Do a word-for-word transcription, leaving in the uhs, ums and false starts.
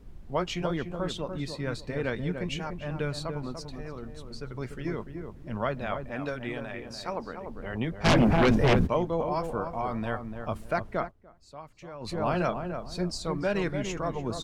Once you know your personal E C S data, you can shop Endo supplements tailored specifically for you. And right now, EndoDNA is celebrating their new patent with a BOGO offer on their Effectgut soft gels lineup. Since so many of you struggle with